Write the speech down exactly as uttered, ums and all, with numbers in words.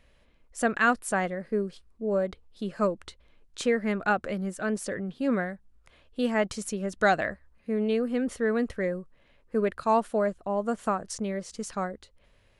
Some outsider who would, he hoped, cheer him up in his uncertain humor. He had to see his brother, who knew him through and through, who would call forth all the thoughts nearest his heart.